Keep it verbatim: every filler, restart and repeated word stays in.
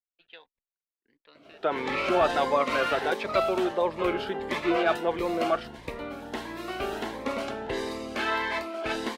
Там еще одна важная задача, которую должно решить введение обновленной маршрутки.